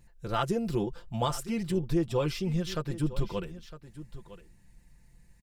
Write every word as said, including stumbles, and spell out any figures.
রাজেন্দ্র মাস্কির যুদ্ধে জয় সিংহের সাথে যুদ্ধ করেন।